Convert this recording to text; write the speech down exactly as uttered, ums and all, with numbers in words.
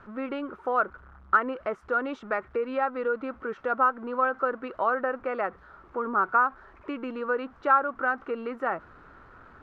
Weeding fork आनी Astonish bacteria विरोधी पृष्ठभाग निवळ करपी ऑर्डर केल्यात पूण म्हाका ती डिलिव्हरी चार उपरांत केल्ली जाय.